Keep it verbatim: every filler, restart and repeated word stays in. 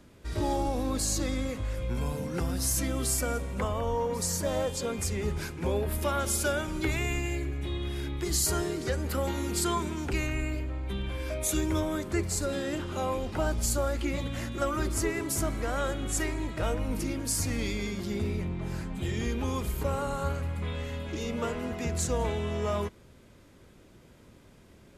故事無奈消失某些章節，無法上演，必須忍痛終結。最愛的最後不再見，流淚沾濕眼睛，更添詩意。如沒法，而吻別縱流。